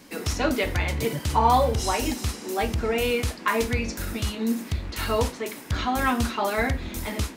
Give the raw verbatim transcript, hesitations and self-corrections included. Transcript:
It was so different. It's all whites, light grays, ivories, creams, taupes, like color on color, and it's